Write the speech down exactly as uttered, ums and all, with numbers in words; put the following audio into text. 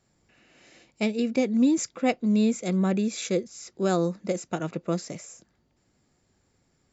and if that means cracked knees and muddy shirts well that's part of the process